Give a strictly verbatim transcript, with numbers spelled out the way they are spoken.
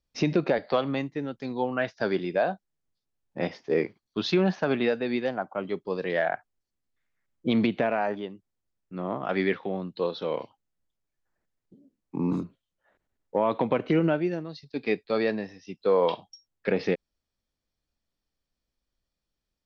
Siento que actualmente no tengo una estabilidad, este, pues sí, una estabilidad de vida en la cual yo podría invitar a alguien, ¿no? A vivir juntos o, mm, o a compartir una vida, ¿no? Siento que todavía necesito crecer.